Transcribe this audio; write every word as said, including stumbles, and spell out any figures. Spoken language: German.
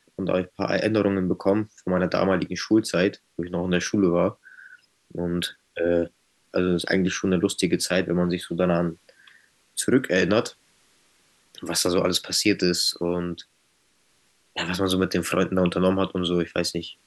Und da habe ich ein paar Erinnerungen bekommen von meiner damaligen Schulzeit, wo ich noch in der Schule war. Und äh, also das ist eigentlich schon eine lustige Zeit, wenn man sich so daran zurückerinnert, was da so alles passiert ist und ja, was man so mit den Freunden da unternommen hat und so, ich weiß nicht.